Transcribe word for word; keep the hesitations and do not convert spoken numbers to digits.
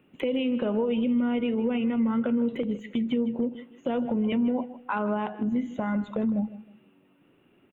Minisiteri y'Ingabo, y'Imari, Ububanyi n'Amahanga n'Ubutegetsi bw'Igihugu zagumyemo abazisanzwemo.